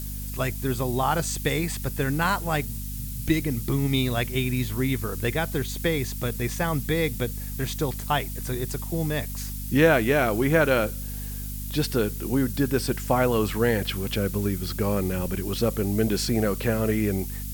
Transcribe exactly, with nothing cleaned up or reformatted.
like there's a lot of space, but they're not like big and boomy like eighties reverb. They got their space, but they sound big, but they're still tight. It's a it's a cool mix. Yeah, yeah. We had a just a we did this at Philo's Ranch, which I believe is gone now, but it was up in Mendocino County, and